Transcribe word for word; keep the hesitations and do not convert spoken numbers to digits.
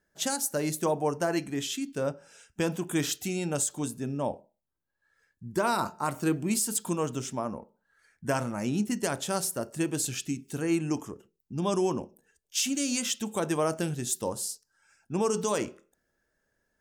Aceasta este o abordare greșită pentru creștinii născuți din nou. Da, ar trebui să-ți cunoști dușmanul, dar înainte de aceasta trebuie să știi trei lucruri. Numărul unu. Cine ești tu cu adevărat în Hristos? Numărul doi.